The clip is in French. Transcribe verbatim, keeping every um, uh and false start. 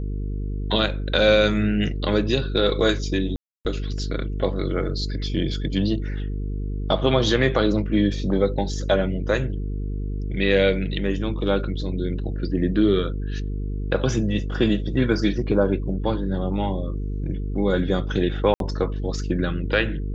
Ouais, euh, on va dire que ouais, c'est, ouais, je pense, que- je partage euh, ce que tu, ce que tu dis. Après, moi, j'ai jamais, par exemple, eu- fait de vacances à la montagne, mais euh, imaginons que là, comme ça, on devait me proposer les deux. euh, Après, c'est di- très difficile parce que je sais que la récompense, généralement, euh, du coup, elle vient après l'effort, en tout cas pour ce qui est de la montagne.